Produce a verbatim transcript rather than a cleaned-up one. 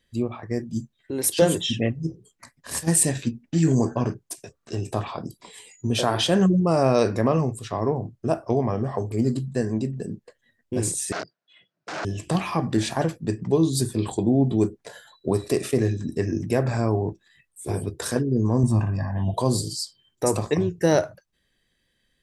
دي والحاجات دي. شفت الاسبانيش. بنات خسفت بيهم الارض الطرحه دي، مش اه. عشان هما جمالهم في شعرهم، لا، هو ملامحهم جميله جدا جدا، مم. بس الطرحه مش عارف بتبظ في الخدود وت... وتقفل ال- الجبهه و... مم. فبتخلي المنظر يعني مقزز. طب استغفر الله. انت